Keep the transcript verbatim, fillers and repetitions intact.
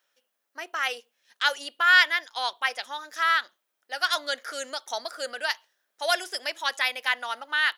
ไม่ไปเอาอีป้านั่นออกไปจากห้องข้างๆแล้วก็เอาเงินคืนของเมื่อคืนมาด้วยเพราะว่ารู้สึกไม่พอใจในการนอนมาก